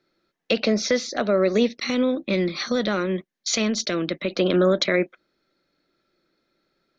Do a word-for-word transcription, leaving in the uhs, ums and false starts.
It consists of a relief panel in Helidon sandstone depicting a military parade.